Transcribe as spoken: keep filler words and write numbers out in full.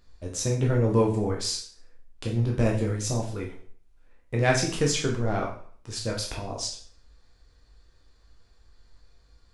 and saying to her in a low voice, "Get into bed very softly." And as he kissed her brow, the steps paused.